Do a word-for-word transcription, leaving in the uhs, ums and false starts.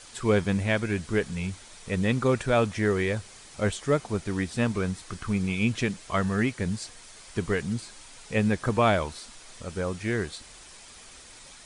to have inhabited Brittany, and then go to Algeria, are struck with the resemblance between the ancient Armoricans, the Britons, and the Kabyles of Algiers.